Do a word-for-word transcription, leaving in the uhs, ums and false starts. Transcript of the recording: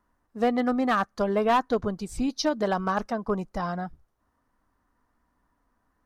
Venne nominato legato pontificio della Marca Anconitana.